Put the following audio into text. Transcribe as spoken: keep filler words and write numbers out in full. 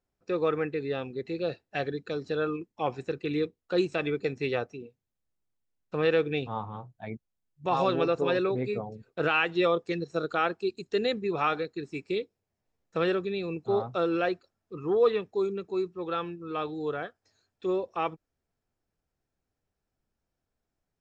तो government exam के, ठीक है, एग्रीकल्चरल ऑफिसर के लिए कई सारी वैकेंसी जाती है, समझ रहे हो कि नहीं। हाँ हाँ आई- हाँ बहुत, वो मतलब समझ तो लो कि देख रहा हूँ। राज्य और केंद्र सरकार के इतने विभाग है कृषि के, समझ रहे हो कि नहीं, उनको हाँ लाइक रोज कोई ना कोई प्रोग्राम लागू हो रहा है। तो आप